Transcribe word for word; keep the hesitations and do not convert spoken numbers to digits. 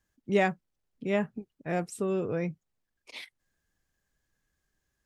Yeah. Yeah, absolutely.